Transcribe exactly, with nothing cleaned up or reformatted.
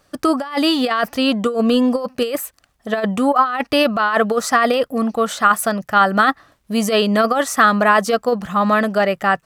पुर्तगाली यात्री डोमिङ्गो पेस र डुआर्टे बारबोसाले उनको शासनकालमा विजयनगर साम्राज्यको भ्रमण गरेका